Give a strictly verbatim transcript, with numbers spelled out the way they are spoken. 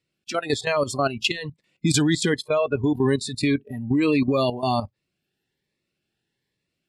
Joining us now is Lonnie Chen. He's a research fellow at the Hoover Institute and really well uh,